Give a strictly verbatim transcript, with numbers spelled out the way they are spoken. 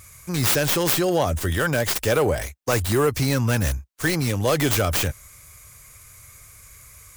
Essentials you'll want for your next getaway, like European linen, premium luggage option,